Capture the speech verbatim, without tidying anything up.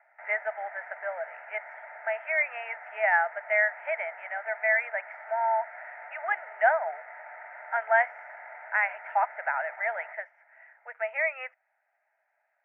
visible disability. It's my hearing aids, yeah, but they're hidden, you know, they're very, like, small. You wouldn't know unless I talked about it, really, because with my hearing aids,